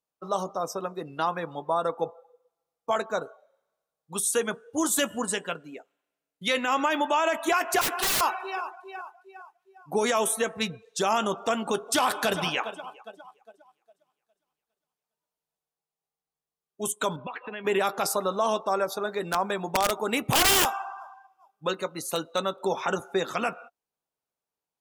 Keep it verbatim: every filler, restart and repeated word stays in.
सल्लल्लाहु अलैहि वसल्लम के नाम मुबारक को पढ़कर गुस्से में पुरसे पुरसे कर दिया। ये नामा मुबारक क्या चाक किया, गोया उसने अपनी जान और तन को चाक कर दिया। उस कम वक्त ने मेरे आका सल्लल्लाहु अलैहि वसल्लम के नाम मुबारक को नहीं पढ़ा, बल्कि अपनी सल्तनत को हर्फ गलत